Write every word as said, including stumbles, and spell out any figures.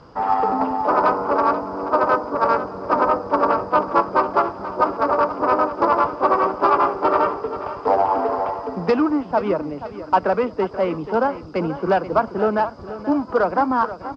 De lunes a viernes, a través de esta emisora peninsular de Barcelona, un programa